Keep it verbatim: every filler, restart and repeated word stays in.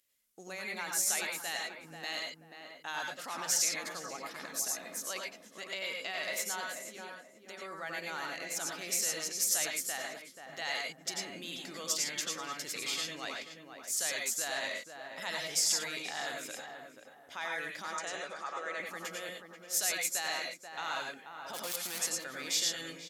landing on sites that met uh, the promised standards for what kind of sites. Like, it, uh, it's not, you know, they were running on, in some cases, sites that that didn't meet Google standards for monetization, like sites that had a history of pirated content, of copyright infringement, sites that uh, published misinformation,